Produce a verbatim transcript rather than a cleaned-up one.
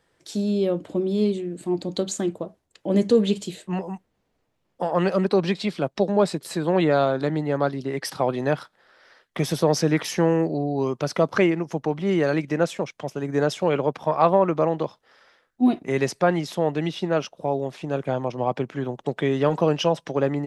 Qui en premier, je- enfin ton top cinq quoi. En étant objectif. Mo- En, en étant objectif, là, pour moi, cette saison, il y a Lamine Yamal, il est extraordinaire. Que ce soit en sélection ou. euh, Parce qu'après, il ne faut pas oublier, il y a la Ligue des Nations. Je pense que la Ligue des Nations, elle reprend avant le Ballon d'Or. Ouais. Et l'Espagne, ils sont en demi-finale, je crois, ou en finale carrément, je me rappelle plus. Donc, donc euh, il y a encore une chance pour Lamine